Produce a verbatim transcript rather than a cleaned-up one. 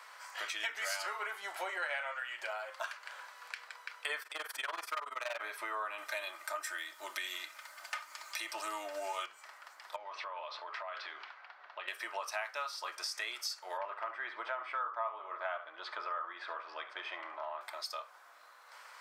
But you didn't It'd be drown. Stupid if you put your hand under, you died. If if the only threat we would have if we were an independent country would be people who would overthrow us or try to. Like if people attacked us, like the states or other countries, which I'm sure probably would have happened just because of our resources like fishing and all that kind of stuff.